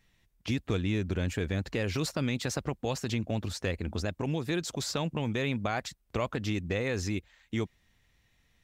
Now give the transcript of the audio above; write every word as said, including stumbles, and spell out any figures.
dito ali durante o evento, que é justamente essa proposta de encontros técnicos, né? Promover a discussão, promover o embate, troca de ideias e, e